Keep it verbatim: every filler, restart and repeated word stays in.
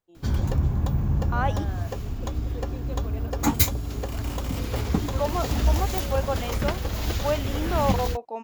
Ay, ¿cómo, cómo te fue con eso? ¿Fue lindo o cómo?